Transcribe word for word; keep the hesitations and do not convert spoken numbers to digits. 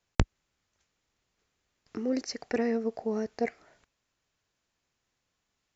мультик про эвакуатор